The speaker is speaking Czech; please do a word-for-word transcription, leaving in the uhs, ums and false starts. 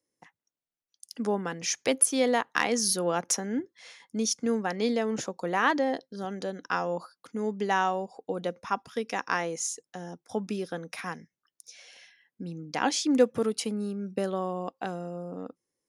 wo man spezielle Eissorten, nicht nur Vanille und Schokolade, sondern auch Knoblauch oder Paprika-Eis uh, probieren kann. Mým dalším doporučením bylo uh,